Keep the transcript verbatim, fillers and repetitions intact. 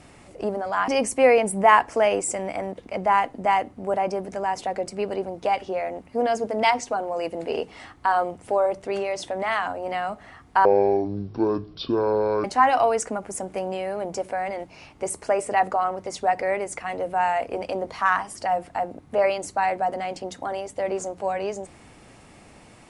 even the last, to experience that place and, and that, that what I did with the last record, to be able to even get here, and who knows what the next one will even be um, for three years from now, you know? Um, but, uh... I try to always come up with something new and different, and this place that I've gone with this record is kind of, uh, in, in the past, I've, I'm very inspired by the nineteen twenties, thirties, and forties. And